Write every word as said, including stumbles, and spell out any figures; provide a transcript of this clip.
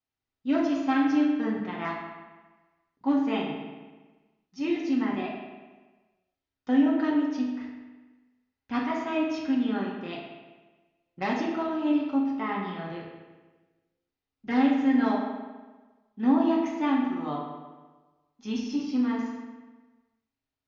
よじさんじゅっぷんから午前じゅうじまで、豊上地区、高西地区において、ラジコンヘリコプターによる大豆の農薬散布を実施します。